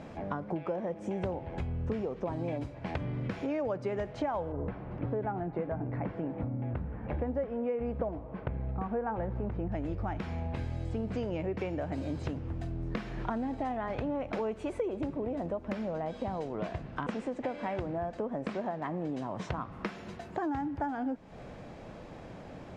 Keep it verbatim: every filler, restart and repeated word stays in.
啊骨骼和肌肉都有锻炼。因为我觉得跳舞会让人觉得很开心，跟着音乐律动啊会让人心情很愉快，心境也会变得很年轻。啊，那当然，因为我其实已经鼓励很多朋友来跳舞了啊。其实这个排舞呢，都很适合男女老少。当然，当然会。